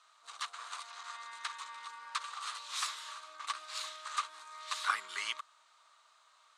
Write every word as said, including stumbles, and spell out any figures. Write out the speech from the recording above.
Dein Leben